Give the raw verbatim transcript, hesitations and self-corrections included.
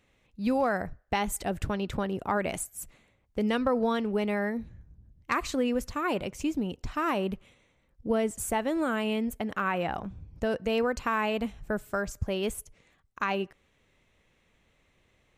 your best of twenty twenty artists. The number one winner, actually it was tied, excuse me, tied was Seven Lions and I O. Though they were tied for first place. I